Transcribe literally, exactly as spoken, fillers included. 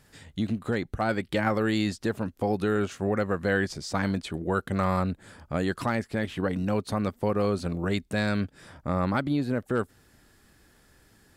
You can create private galleries, different folders for whatever various assignments you're working on. Uh, your clients can actually write notes on the photos and rate them. Um, I've been using it for